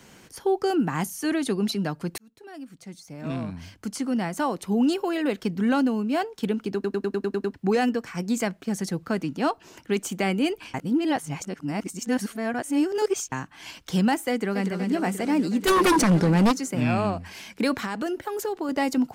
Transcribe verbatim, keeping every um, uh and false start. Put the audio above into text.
소금, 맛술을 조금씩 넣고 두툼하게 붙여주세요. 음. 붙이고 나서 종이 호일로 이렇게 눌러놓으면 기름기도 모양도 각이 잡혀서 좋거든요. 그리고 지단은 게맛살 들어간다면요. 맛살을 한 이 등분 정도만 해주세요. 음. 그리고 밥은 평소보다 좀